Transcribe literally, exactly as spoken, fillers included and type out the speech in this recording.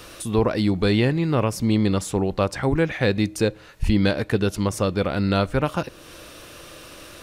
صدور أي بيان رسمي من السلطات حول الحادث، فيما أكدت مصادر أن فرق